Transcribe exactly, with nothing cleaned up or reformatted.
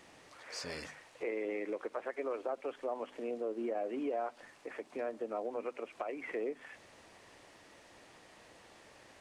Sí. Eh, lo que pasa que los datos que vamos teniendo día a día, efectivamente en algunos otros países,